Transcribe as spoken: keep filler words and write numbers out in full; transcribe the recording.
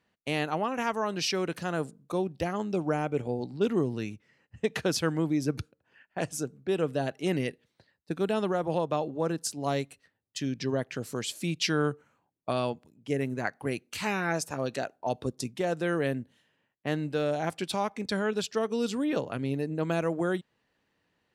And I wanted to have her on the show to kind of go down the rabbit hole, literally, because her movie is a, has a bit of that in it, to go down the rabbit hole about what it's like to direct her first feature, uh, getting that great cast, how it got all put together. And and uh, after talking to her, the struggle is real. I mean, no matter where